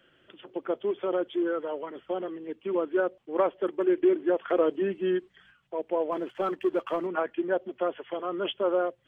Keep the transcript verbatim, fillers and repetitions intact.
چې په کتو سره چې د افغانستان امنیتي وضعیت ورستر بل ډیر زیات خرابېږي او په افغانستان کې د قانون حاکمیت متاسفانه نشته ده.